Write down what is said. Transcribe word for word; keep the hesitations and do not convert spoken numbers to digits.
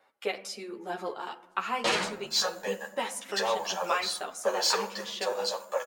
get to level up. I get to become the best version of myself so that I can show up